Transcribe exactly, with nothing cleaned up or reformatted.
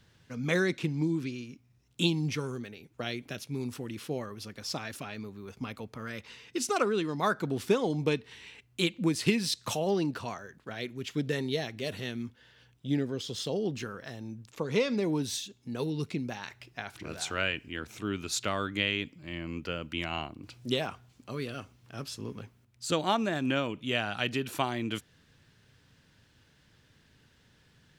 American movie in Germany, right? That's Moon forty-four. It was like a sci-fi movie with Michael Paré. It's not a really remarkable film, but it was his calling card, right? Which would then, yeah, get him Universal Soldier. And for him, there was no looking back after that. That's right. You're through the Stargate and uh, beyond. Yeah. Oh, yeah. Absolutely. So on that note, yeah, I did find